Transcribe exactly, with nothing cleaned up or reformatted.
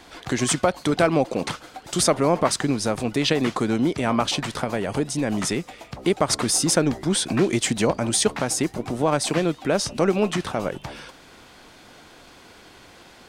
que je ne suis pas totalement contre. Tout simplement parce que nous avons déjà une économie et un marché du travail à redynamiser et parce que si ça nous pousse, nous étudiants, à nous surpasser pour pouvoir assurer notre place dans le monde du travail.